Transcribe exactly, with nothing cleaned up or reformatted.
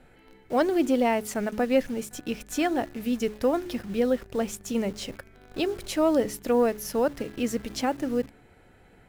Он выделяется на поверхности их тела в виде тонких белых пластиночек. Им пчелы строят соты и запечатывают